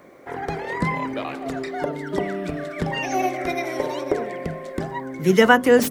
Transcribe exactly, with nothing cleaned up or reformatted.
Vydavatelství